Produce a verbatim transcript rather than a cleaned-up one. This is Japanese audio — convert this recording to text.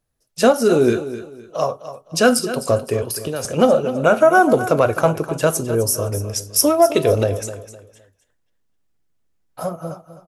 ジャズ、あ、ジャズとかってお好きなんですか？なんか、ララランドも多分あれ監督ジャズの要素あるんです。そういうわけではないですか？あ、あ、